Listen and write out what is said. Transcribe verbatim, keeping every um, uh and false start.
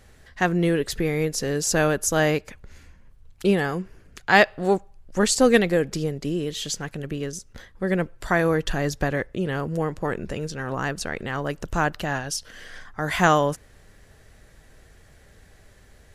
have new experiences. So it's like, you know, I we're, we're still going to go to D and D. It's just not going to be as, we're going to prioritize better, you know, more important things in our lives right now, like the podcast, our health.